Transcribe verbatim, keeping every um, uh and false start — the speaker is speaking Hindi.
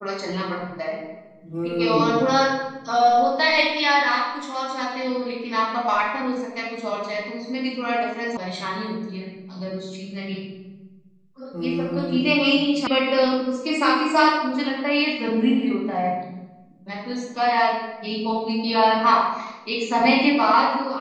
थोड़ा चलना पड़ता है। ठीक है, और हम्म। थोड़ा अ, होता है कि यार आप कुछ और चाहते हो लेकिन आपका पार्टनर हो सकता है कुछ और चाहे, तो उसमें भी थोड़ा डिफरेंस परेशानी होती है अगर उस चीज में भी। तो ये सब तो चीजें हम्म। हैं ही, बट उसके साथ ही साथ मुझे लगता है ये जरूरी भी होता है। मैं तो इसका यार यही कहूंगी कि यार हाँ, एक समय के बाद